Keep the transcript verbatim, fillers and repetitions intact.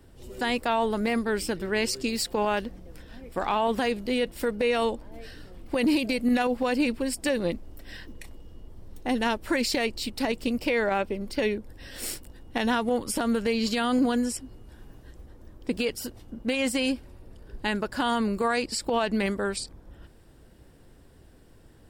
Thank all the members of the rescue squad for all they did for Bill when he didn't know what he was doing. And I appreciate you taking care of him, too. And I want some of these young ones to get busy and become great squad members.